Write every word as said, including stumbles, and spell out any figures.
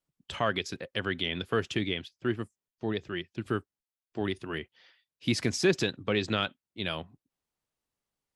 targets every game. The first two games, three for forty-three, three for forty-three. He's consistent, but he's not, you know,